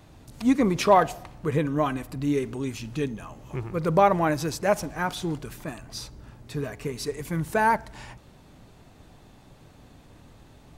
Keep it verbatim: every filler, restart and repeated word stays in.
You can be charged with hit and run if the D A believes you did know. Mm-hmm. But the bottom line is this, that's an absolute defense to that case. If in fact